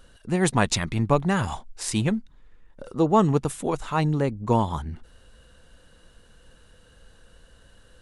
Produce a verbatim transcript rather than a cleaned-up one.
There's my champion bug now. See him? The one with the fourth hind leg gone.